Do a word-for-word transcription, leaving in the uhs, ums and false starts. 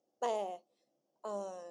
แต่เอ่อ